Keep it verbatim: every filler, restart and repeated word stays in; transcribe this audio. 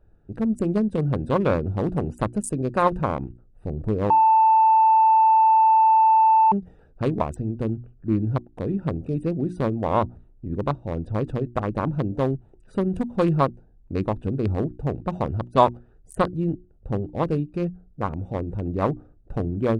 金正恩進行咗良好同實質性嘅交談。蓬佩奧喺華盛頓聯合舉行記者會上話，如果北韓採取大膽行動，迅速去核，美國準備好同北韓合作，實現同我哋嘅南韓朋友同樣